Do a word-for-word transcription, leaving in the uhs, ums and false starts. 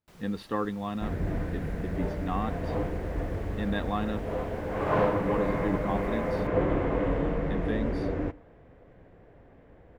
in the starting lineup? If, if he's not in that lineup, what does it do to confidence and things?